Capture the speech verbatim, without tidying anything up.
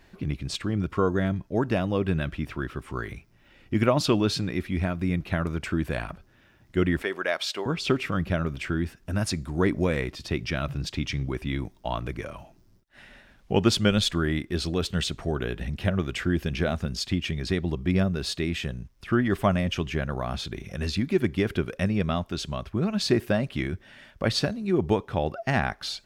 and you can stream the program or download an M P three for free. You could also listen if you have the Encounter the Truth app. Go to your favorite app store, search for Encounter the Truth, and that's a great way to take Jonathan's teaching with you on the go. Well, this ministry is listener-supported. Encounter the Truth and Jonathan's teaching is able to be on this station through your financial generosity. And as you give a gift of any amount this month, we want to say thank you by sending you a book called Acts,